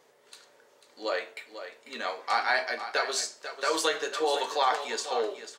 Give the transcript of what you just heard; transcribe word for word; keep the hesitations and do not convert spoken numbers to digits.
Like, like you know, I, I, I that was that was like the twelve o'clockiest hole